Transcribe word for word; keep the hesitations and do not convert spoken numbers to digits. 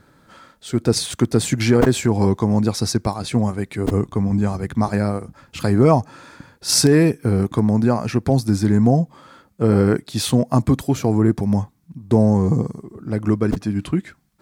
ce que tu as ce que tu as suggéré sur euh, comment dire sa séparation avec euh, comment dire avec Maria Shriver, c'est euh, comment dire, je pense des éléments euh, qui sont un peu trop survolés pour moi dans euh, la globalité du truc.